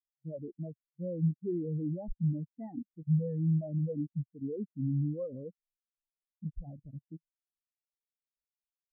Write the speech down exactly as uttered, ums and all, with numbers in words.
that it must very materially lessen their chance of marrying men of any consideration in the world, replied Darcy.